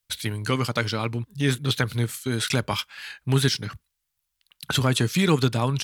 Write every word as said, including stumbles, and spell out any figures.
streamingowych, a także album jest dostępny w sklepach muzycznych. Słuchajcie, Fear of the Down,